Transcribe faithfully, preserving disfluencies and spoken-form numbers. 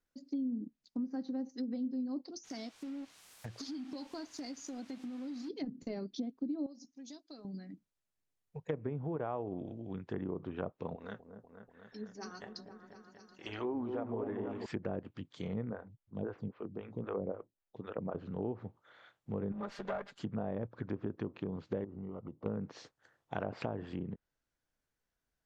assim, como se ela estivesse vivendo em outro século, com pouco acesso à tecnologia até, o que é curioso para o Japão, né? Porque é bem rural o interior do Japão, né? Exato. Eu já morei em cidade pequena, mas assim, foi bem quando eu era, quando eu era mais novo. Morei numa cidade que na época devia ter o quê? Uns dez mil habitantes, Araçagi, né?